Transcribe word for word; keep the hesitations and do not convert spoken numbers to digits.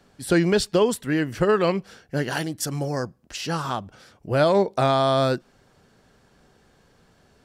So you missed those three. You've heard them. You're like, I need some more Shab. Well, uh,